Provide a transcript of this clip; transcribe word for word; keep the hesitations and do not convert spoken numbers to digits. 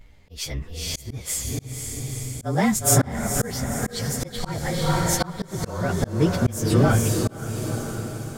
Is this? The last sign of a person just at twilight stopped at the door of the late Missus Rugg.